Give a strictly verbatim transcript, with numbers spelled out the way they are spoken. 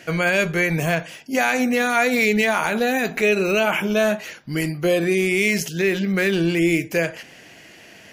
ما بينها يا عيني عيني على كل رحلة من باريس للمليتة.